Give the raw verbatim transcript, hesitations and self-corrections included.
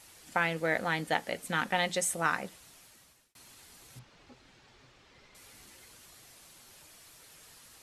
find where it lines up. It's not going to just slide.